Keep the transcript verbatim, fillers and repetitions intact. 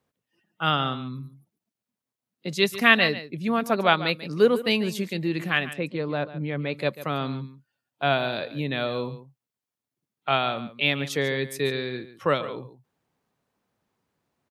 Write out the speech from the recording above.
Um, it just kind of, if you want to talk about making little things that you can do to kind of take your le- your makeup from, uh, you know, um, amateur to pro.